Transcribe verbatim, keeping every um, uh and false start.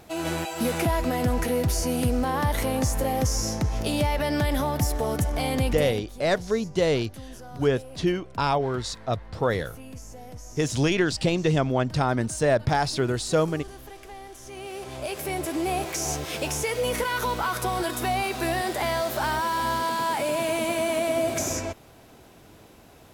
Je kraakt mijn encryptie, maar geen stress. Jij bent mijn hotspot en ik day, every day with two hours of prayer. His leaders came to him one time and said, Pastor, there's so many... Ik vind het niks. Ik zit niet graag op achthonderdtwee punt elf a.